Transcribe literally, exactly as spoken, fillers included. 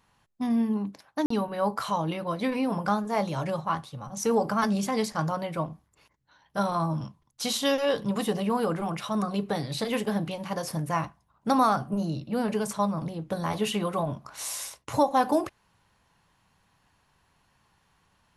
嗯，那你有没有考虑过？就是因为我们刚刚在聊这个话题嘛，所以我刚刚一下就想到那种，嗯，其实你不觉得拥有这种超能力本身就是个很变态的存在？那么你拥有这个超能力，本来就是有种破坏公平。